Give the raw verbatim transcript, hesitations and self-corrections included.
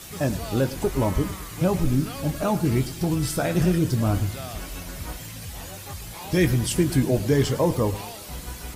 En L E D-koplampen helpen u om elke rit tot een veilige rit te maken. Tevens vindt u op deze auto